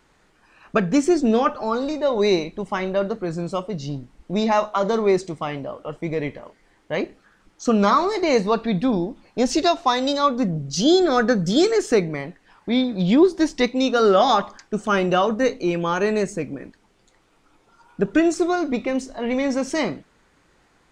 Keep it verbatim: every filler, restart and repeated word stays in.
But this is not only the way to find out the presence of a gene. We have other ways to find out or figure it out, right? So nowadays what we do, instead of finding out the gene or the D N A segment, we use this technique a lot to find out the mRNA segment. The principle becomes remains the same.